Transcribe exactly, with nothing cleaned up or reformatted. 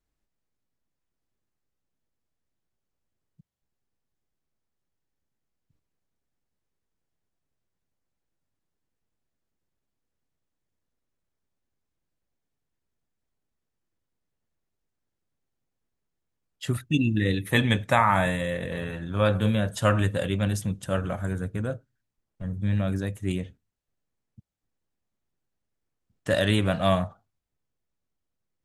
شفت ال- الفيلم بتاع آه، اللي هو الدمية تشارلي، تقريبا اسمه تشارلي او حاجه زي كده. يعني في منه اجزاء كتير. تقريبا اه.